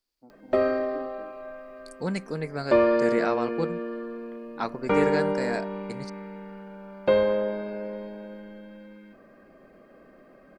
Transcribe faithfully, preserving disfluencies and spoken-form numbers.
Unik unik banget. Dari awal pun aku pikir kan kayak ini